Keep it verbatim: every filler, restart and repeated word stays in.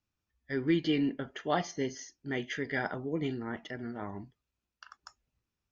A reading of twice this may trigger a warning light and alarm.